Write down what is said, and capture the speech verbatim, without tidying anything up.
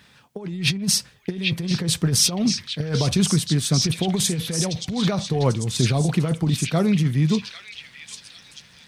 Orígenes, ele entende que a expressão é, batismo com o Espírito Santo e fogo se refere ao purgatório, ou seja, algo que vai purificar o indivíduo